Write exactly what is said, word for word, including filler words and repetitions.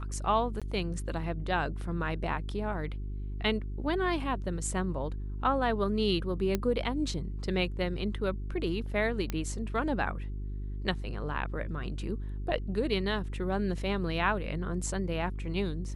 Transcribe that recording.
box all the things that I have dug from my backyard, and when I have them assembled, all I will need will be a good engine to make them into a pretty, fairly decent runabout. Nothing elaborate, mind you, but good enough to run the family out in on Sunday afternoons.